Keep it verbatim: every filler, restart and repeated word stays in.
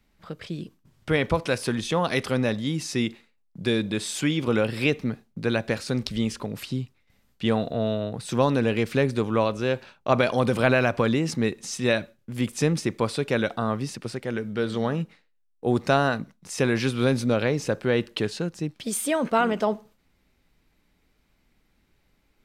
approprié. Peu importe la solution, être un allié, c'est de, de suivre le rythme de la personne qui vient se confier. Puis on, on, souvent, on a le réflexe de vouloir dire « Ah ben, on devrait aller à la police », mais si la victime, c'est pas ça qu'elle a envie, c'est pas ça qu'elle a besoin, autant, si elle a juste besoin d'une oreille, ça peut être que ça, tu sais. Puis si on parle, mettons,